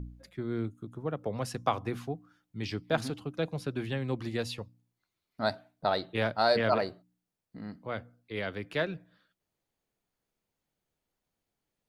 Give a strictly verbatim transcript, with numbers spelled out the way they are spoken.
que que que voilà, pour moi, c'est par défaut, mais je perds Mmh ce mh. truc-là quand ça devient une obligation. Ouais, pareil. Et a Ah ouais, et ave pareil. Mmh. ouais et avec elle